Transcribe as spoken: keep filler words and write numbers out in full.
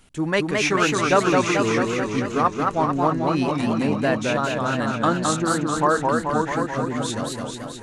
To make to assurance make doubly sure, he dropped upon one knee and made that shot on an unstirring heart and portrait of himself.